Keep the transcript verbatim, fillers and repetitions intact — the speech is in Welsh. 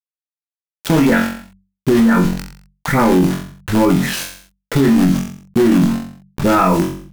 Soia, deunaw, prawf, roes, pum, dim, ddaw.